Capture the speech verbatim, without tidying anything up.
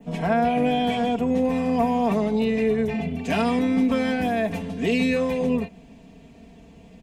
I had one you down by the old